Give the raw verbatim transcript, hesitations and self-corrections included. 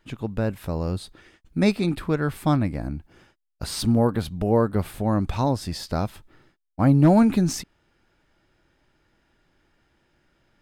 magical bedfellows, making Twitter fun again. A smorgasbord of foreign policy stuff. Why, no one can see